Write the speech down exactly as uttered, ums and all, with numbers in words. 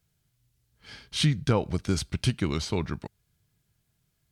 She dealt with this particular soldier boy.